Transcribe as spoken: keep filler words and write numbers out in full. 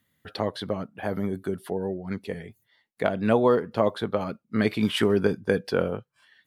talks about having a good four oh one k. God nowhere talks about making sure that that uh,